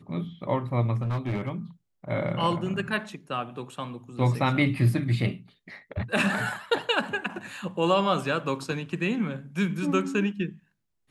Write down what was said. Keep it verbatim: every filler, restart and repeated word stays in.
Ortalamasını alıyorum. Ee, Aldığında kaç çıktı abi doksan dokuzda doksan bir küsür bir şey. Olamaz ya, doksan iki değil mi? Dümdüz doksan iki.